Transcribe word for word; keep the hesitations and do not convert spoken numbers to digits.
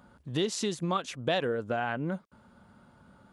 This is much better than